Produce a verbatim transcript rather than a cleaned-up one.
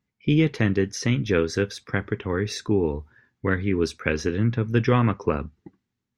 He attended Saint Joseph's Preparatory School, where he was president of the drama club.